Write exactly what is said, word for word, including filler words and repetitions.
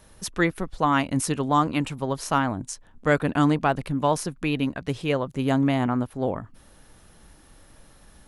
This brief reply ensued a long interval of silence, broken only by the convulsive beating of the heel of the young man on the floor.